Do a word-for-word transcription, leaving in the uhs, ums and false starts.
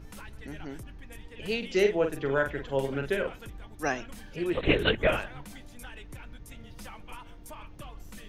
Mm-hmm. He did what the director told him to do. Right. He was given a gun.